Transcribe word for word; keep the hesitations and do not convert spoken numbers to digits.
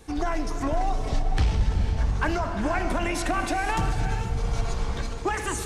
Ninth floor? And not one police car turn up? Where's the